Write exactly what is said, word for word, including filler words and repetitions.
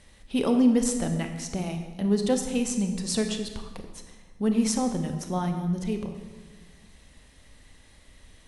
He only missed them next day, and was just hastening to search his pockets when he saw the notes lying on the table.